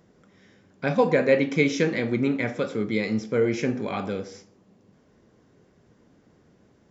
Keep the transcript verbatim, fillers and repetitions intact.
I hope their dedication and winning efforts will be an inspiration to others.